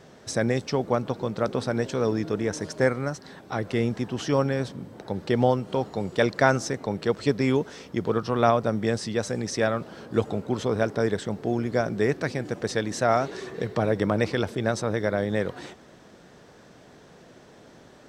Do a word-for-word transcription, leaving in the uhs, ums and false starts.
¿Se han hecho, cuántos contratos se han hecho de auditorías externas? ¿A qué instituciones? ¿Con qué monto? ¿Con qué alcance? ¿Con qué objetivo? Y por otro lado también si ya se iniciaron los concursos de alta dirección pública de esta gente especializada eh, para que maneje las finanzas de Carabineros.